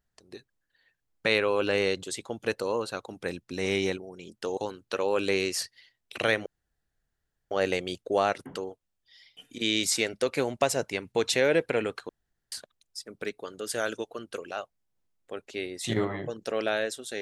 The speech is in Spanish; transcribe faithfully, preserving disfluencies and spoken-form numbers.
¿entendés? Pero le- yo sí compré todo, o sea, compré el play, el monitor, controles, remodelé mi cuarto y siento que es un pasatiempo chévere, pero lo que siempre y cuando sea algo controlado, porque si Sí, uno no obvio. controla eso se